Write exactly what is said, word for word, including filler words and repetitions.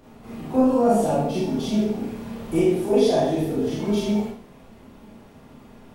Quando lançaram o Tico Tico, ele foi chargista do Tico Tico,